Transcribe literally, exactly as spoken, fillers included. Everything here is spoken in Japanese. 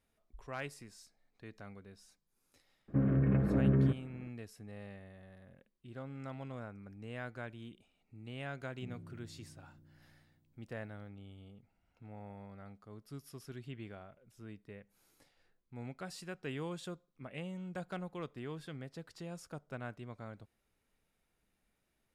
crisis という単語です。最近ですね、いろんなものが値上がり、値上がりの苦しさみたいなのに、もうなんかうつうつとする日々が続いて、もう昔だったら洋書、まあ、円高の頃って洋書めちゃくちゃ安かったなって今考えると